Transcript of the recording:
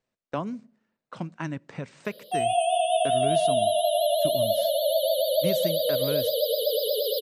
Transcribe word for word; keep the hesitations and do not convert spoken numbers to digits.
dann kommt eine perfekte Erlösung zu uns. Wir sind erlöst.